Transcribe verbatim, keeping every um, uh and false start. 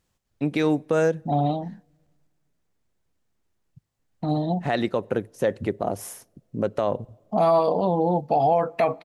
इनके ऊपर हाँ हाँ। हेलीकॉप्टर सेट के पास। बताओ। आ, ओ, बहुत टफ